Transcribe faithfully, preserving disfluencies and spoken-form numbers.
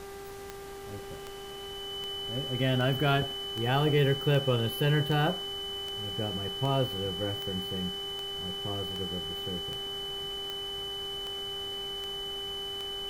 Okay. Right. Again, I've got the alligator clip on the center top. I've got my positive referencing my positive of the circle.